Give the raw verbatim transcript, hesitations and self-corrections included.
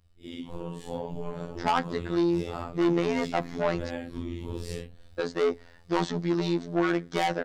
Practically, they made it a point, because they, those who believe were together.